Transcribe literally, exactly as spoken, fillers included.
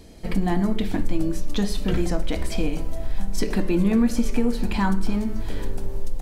They can learn all different things just through these objects here. So it could be numeracy skills for counting,